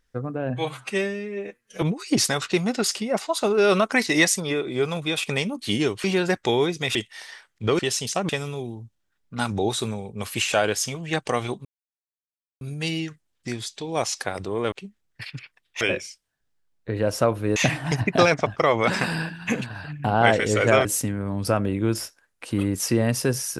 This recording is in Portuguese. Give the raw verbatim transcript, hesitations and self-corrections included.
O que acontece? Porque eu morri isso, né? Eu fiquei, meu Deus, que Afonso, eu não acredito. E assim, eu, eu não vi, acho que nem no dia. Eu fui dias depois, mexi dois dias assim, sabe? Mexendo no, na bolsa, no, no fichário, assim, eu vi a prova. Eu, meu Deus, tô lascado. Eu levo aqui. Foi isso. Eu já salvei. Quem que te leva a prova? Como é Ah, que foi eu isso? já, Sabe? assim, uns amigos que ciências